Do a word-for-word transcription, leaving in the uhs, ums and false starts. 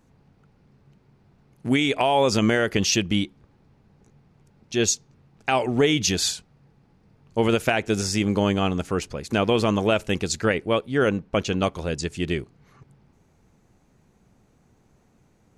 We all as Americans should be just outrageous over the fact that this is even going on in the first place. Now, those on the left think it's great. Well, you're a bunch of knuckleheads if you do.